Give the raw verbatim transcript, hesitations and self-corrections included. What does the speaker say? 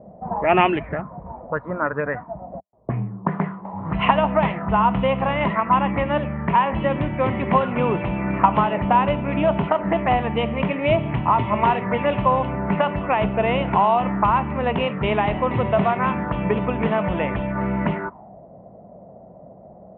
क्या नाम लिखा है? सचिन अर्जरे। हेलो फ्रेंड्स, आप देख रहे हैं हमारा channel S W twenty four news. हमारे सारे वीडियो सबसे पहले देखने के लिए आप हमारे चैनल को सब्सक्राइब करें और पास में लगे बेल आइकन को दबाना बिल्कुल भी ना भूलें।